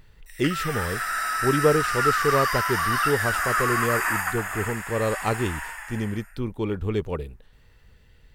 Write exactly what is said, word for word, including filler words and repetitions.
এই সময় পরিবারের সদস্যরা তাকে দ্রুত হাসপাতালে নেয়ার উদ্যোগ গ্রহণ করার আগেই তিনি মৃত্যুর কোলে ঢলে পড়েন